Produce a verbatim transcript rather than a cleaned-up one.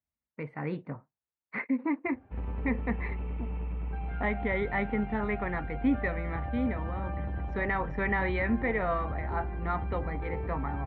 Pesadito. Hay que, hay, hay que entrarle con apetito, me imagino. Wow. Suena, suena bien, pero eh, a- no apto a cualquier estómago.